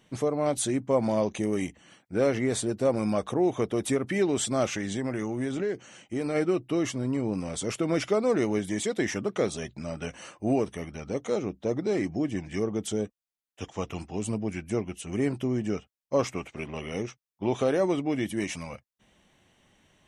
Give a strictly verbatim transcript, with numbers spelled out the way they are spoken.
информации помалкивай. Даже если там и мокруха, то терпилу с нашей земли увезли и найдут точно не у нас. А что мочканули его здесь, это еще доказать надо. Вот когда докажут, тогда и будем дергаться. Так потом поздно будет дергаться, время-то уйдет. А что ты предлагаешь? Глухаря возбудить вечного?